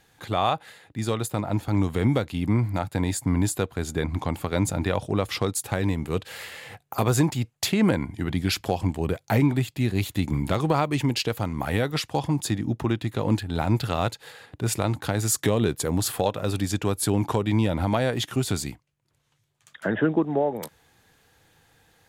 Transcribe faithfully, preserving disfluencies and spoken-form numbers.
klar, die soll es dann Anfang November geben, nach der nächsten Ministerpräsidentenkonferenz, an der auch Olaf Scholz teilnehmen wird. Aber sind die Themen, über die gesprochen wurde, eigentlich die richtigen? Darüber habe ich mit Stefan Mayer gesprochen, C D U-Politiker und Landrat des Landkreises Görlitz. Er muss fort also die Situation koordinieren. Herr Mayer, ich grüße Sie. Einen schönen guten Morgen.